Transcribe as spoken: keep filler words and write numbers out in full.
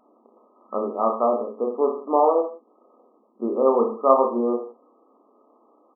on the outside. If this was smaller, the air would travel here